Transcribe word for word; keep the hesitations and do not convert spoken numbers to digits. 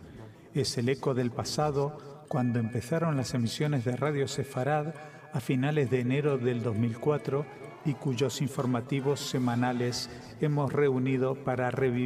Es el eco del pasado cuando empezaron las emisiones de Radio Sefarad a finales de enero del dos mil cuatro y cuyos informativos semanales hemos reunido para revivir